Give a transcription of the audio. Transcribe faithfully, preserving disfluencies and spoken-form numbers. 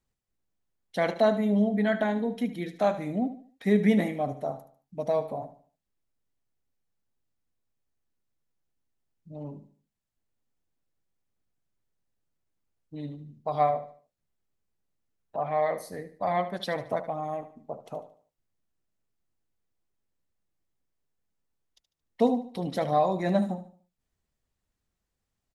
चढ़ता भी हूं बिना टांगों के, गिरता भी हूं फिर भी नहीं मरता। बताओ कौन। हम्म। हम्म, पहाड़। पहाड़ से पहाड़ पे चढ़ता कहाँ है पत्थर। तो तुम चढ़ाओगे ना।